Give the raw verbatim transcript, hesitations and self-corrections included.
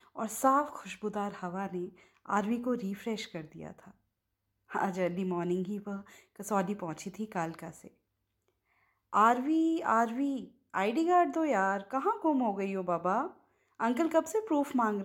और साफ खुशबूदार हवा ने आरवी को रिफ्रेश कर दिया था। आज अर्ली मॉर्निंग ही वह कसौली पहुंची थी कालका से। आरवी आरवी आईडी कार्ड दो यार, कहाँ गुम हो गई हो बाबा? अंकल कब से प्रूफ मांग